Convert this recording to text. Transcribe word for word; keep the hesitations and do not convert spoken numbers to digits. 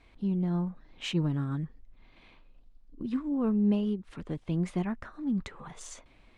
You know, she went on, you were made for the things that are coming to us.